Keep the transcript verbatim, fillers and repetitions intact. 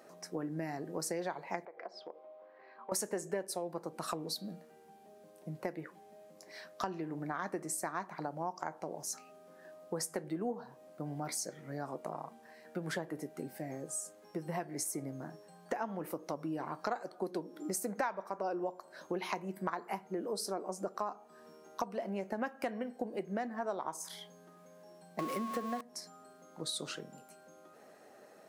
والمال وسيجعل حياتك أسوأ وستزداد صعوبة التخلص منه. انتبهوا، قللوا من عدد الساعات على مواقع التواصل واستبدلوها بممارسة الرياضة، بمشاهدة التلفاز، بالذهاب للسينما، تأمل في الطبيعة، قراءة كتب، الاستمتاع بقضاء الوقت والحديث مع الأهل، الأسرة، الأصدقاء، قبل أن يتمكن منكم إدمان هذا العصر، الإنترنت والسوشيال ميديا.